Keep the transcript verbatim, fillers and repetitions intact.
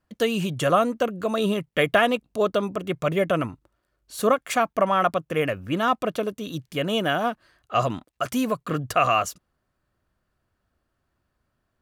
एतैः जलान्तर्गमैः टैटानिक् पोतं प्रति पर्यटनं सुरक्षाप्रमाणपत्रेण विना प्रचलति इत्यनेन अहम् अतीव क्रुद्धः अस्मि।